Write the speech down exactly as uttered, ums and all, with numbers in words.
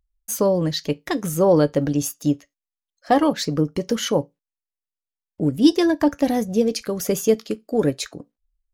солнышке, как золото блестит. Хороший был петушок. Увидела как-то раз девочка у соседки курочку.